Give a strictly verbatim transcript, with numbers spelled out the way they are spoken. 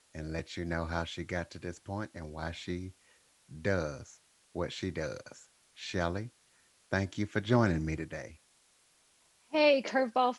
and let you know how she got to this point and why she does what she does. Shelly, thank you for joining me today. Hey, Curveball